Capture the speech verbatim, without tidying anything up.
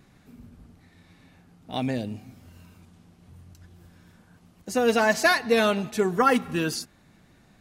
Amen. So as I sat down to write this,